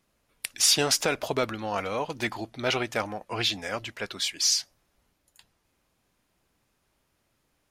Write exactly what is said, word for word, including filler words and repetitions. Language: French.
S'y installent probablement alors des groupes majoritairement originaires du plateau suisse.